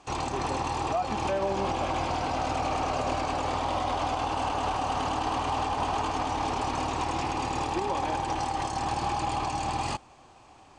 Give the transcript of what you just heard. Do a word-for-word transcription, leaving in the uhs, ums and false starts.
Да, ти трябва внутре.